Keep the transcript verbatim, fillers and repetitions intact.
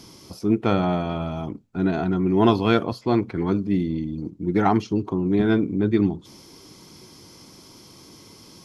اصل انت، انا انا من وانا صغير اصلا كان والدي مدير عام شؤون قانونيه نادي المنصوره.